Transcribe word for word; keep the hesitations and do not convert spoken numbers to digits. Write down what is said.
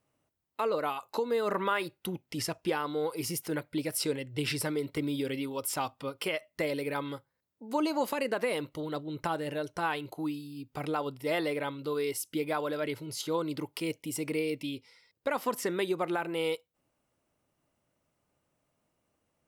Allora, come ormai tutti sappiamo, esiste un'applicazione decisamente migliore di WhatsApp, che è Telegram. Volevo fare da tempo una puntata in realtà in cui parlavo di Telegram, dove spiegavo le varie funzioni, trucchetti, segreti, però forse è meglio parlarne